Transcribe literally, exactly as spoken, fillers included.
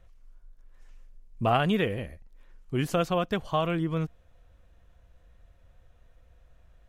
만일에 을사사화 때 화를 입은